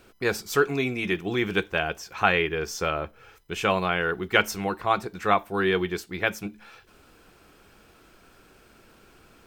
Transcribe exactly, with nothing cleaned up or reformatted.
Yes, certainly needed. We'll leave it at that. Hiatus. Uh, Michelle and I are, we've got some more content to drop for you. We just, we had some